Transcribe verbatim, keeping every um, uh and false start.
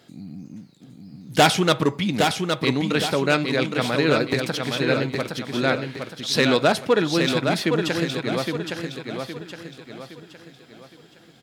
das una propina, das una propina en un restaurante al camarero, de estas que se dan en particular, se lo das por el buen servicio, mucha gente que lo hace, mucha gente que lo hace, mucha gente que lo hace, mucha gente que lo hace.